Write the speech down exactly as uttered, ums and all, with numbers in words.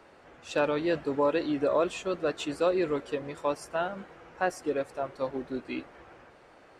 شرایط دوباره ایدئال شد و چیزایی رو که میخواستم پس گرفتم تا حدودی.